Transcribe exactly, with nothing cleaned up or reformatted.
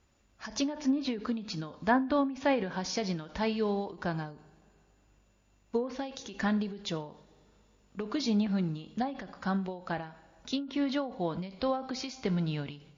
はちがつにじゅうくにちの弾道ミサイル発射時の対応を伺う。防災危機管理部長。ろくじにふんに内閣官房から緊急情報ネットワークシステムにより